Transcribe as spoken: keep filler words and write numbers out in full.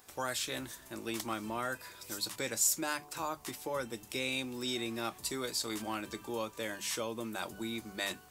impression and leave my mark. There was a bit of smack talk before the game leading up to it, so we wanted to go out there and show them that we meant